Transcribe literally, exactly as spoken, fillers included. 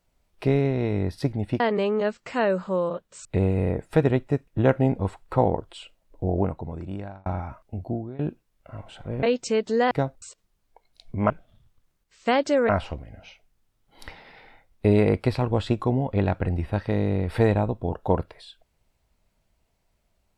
¿Qué significa? Learning of cohorts. Eh, Federated Learning of Cohorts. O bueno, como diría Google, vamos a ver. Más, más o menos. Eh, que es algo así como el aprendizaje federado por cortes.